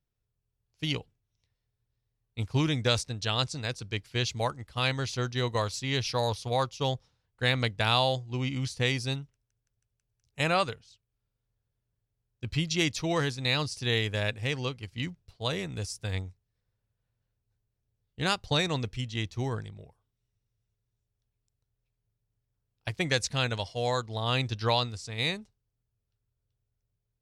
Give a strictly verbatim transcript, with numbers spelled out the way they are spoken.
field, including Dustin Johnson. That's a big fish. Martin Keimer, Sergio Garcia, Charles Schwartzel, Graham McDowell, Louis Oosthuizen, and others. The P G A Tour has announced today that, hey, look, if you play in this thing, you're not playing on the P G A Tour anymore. I think that's kind of a hard line to draw in the sand.